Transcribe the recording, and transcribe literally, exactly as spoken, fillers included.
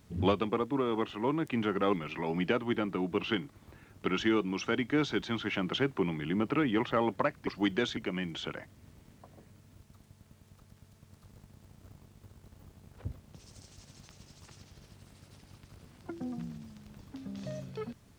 La temperatura a Barcelona, quinze graus, la humitat vuitanta-u per cent. Pressió atmosfèrica, set-cents seixanta-set coma un mil·límetre i el cel pràctic vuit dècimament serè.